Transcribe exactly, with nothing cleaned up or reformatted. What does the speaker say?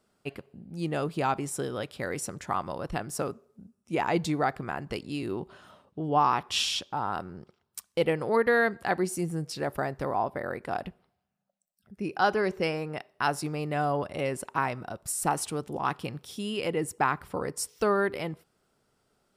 like, you know, he obviously like carries some trauma with him. So yeah, I do recommend that you watch um, it in order. Every season's different. They're all very good. The other thing, as you may know, is I'm obsessed with Lock and Key. It is back for its third and